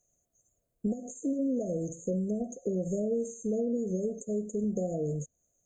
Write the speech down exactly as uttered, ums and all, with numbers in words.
Maximum load for not or very slowly rotating bearings.